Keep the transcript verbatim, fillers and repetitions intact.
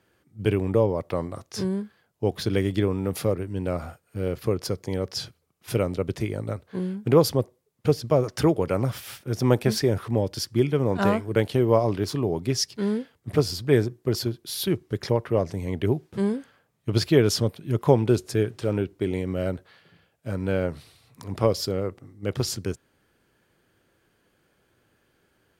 beroende av vartannat. Mm. Och också lägga grunden för mina eh, förutsättningar att förändra beteenden. Mm. Men det var som att plötsligt bara trådarna. Alltså man kan mm. se en schematisk bild över någonting. Ja. Och den kan ju vara aldrig så logisk. Mm. Men plötsligt så blev det så superklart hur allting hängde ihop. Mm. Jag beskrev det som att jag kom dit till, till den utbildningen med en, en, en pöse med pusselbit.